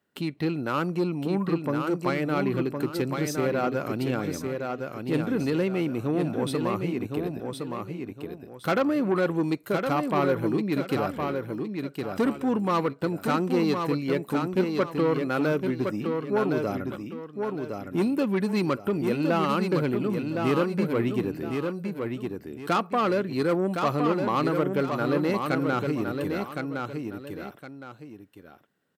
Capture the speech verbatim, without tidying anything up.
கீட்டில் நான்கில் மூன்று பங்கு பயனாளிகளுக்கு சென்று சேராத அநியாயம் சேராத என்று நிலைமை மிகவும் மோசமாக இருக்கிறது மோசமாக இருக்கிறது கடமை உணர்வு மிக்க காப்பாளர்களும் இருக்கிறார்களும் இருக்கிறார். திருப்பூர் மாவட்டம் காங்கேயத்தில் இயக்கும் பிற்பட்டோர் நல விடுதி ஓர் உதாரணம் ஓர் உதாரணம் இந்த விடுதி மட்டும் எல்லா ஆண்டுகளிலும் நிரம்பி வழிகிறது நிரம்பி வழிகிறது. காப்பாளர் இரவும் பகலும் மாணவர்கள் நலனே கண்ணாக இருக்கிறார் கண்ணாக இருக்கிறார் கண்ணாக இருக்கிறார்.